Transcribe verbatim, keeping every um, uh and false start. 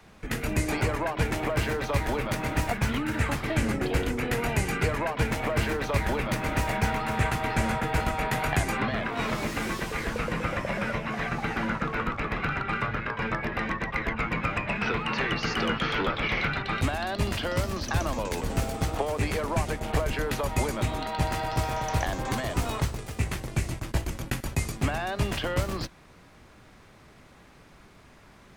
The erotic pleasures of women. A beautiful thing taking me away. The erotic pleasures of women. And men. The taste of flesh. Man turns animal for the erotic pleasures of women and men. Man turns